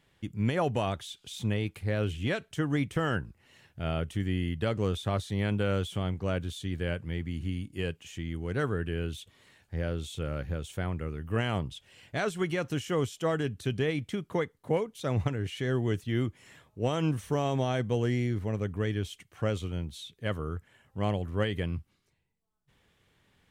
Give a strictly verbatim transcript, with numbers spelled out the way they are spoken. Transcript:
mailbox snake has yet to return uh, to the Douglas Hacienda, so I'm glad to see that. Maybe he, it, she, whatever it is, has uh, has found other grounds. As we get the show started today, two quick quotes I want to share with you. One from, I believe, one of the greatest presidents ever, Ronald Reagan.